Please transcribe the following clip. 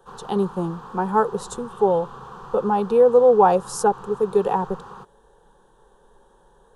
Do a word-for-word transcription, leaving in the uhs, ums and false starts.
anything. My heart was too full, but my dear little wife supped with a good appetite.